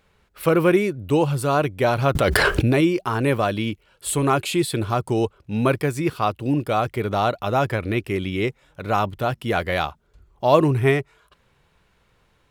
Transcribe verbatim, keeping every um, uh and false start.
فروری دو ہزار گیارہ تک نئی آنے والی سوناکشی سنہا کو مرکزی خاتون کا کردار ادا کرنے کے لیے رابطہ کیا گیا اور انہیں